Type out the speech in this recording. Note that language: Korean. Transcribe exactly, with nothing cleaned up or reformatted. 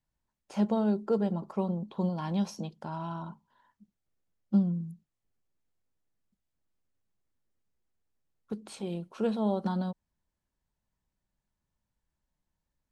재벌급의 막 그런 돈은 아니었으니까. 음, 그치. 그래서 나는,